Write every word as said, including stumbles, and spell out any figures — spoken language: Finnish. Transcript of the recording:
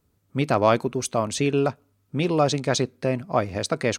Mitä vaikutusta on sillä, millaisin käsittein aiheesta keskustellaan?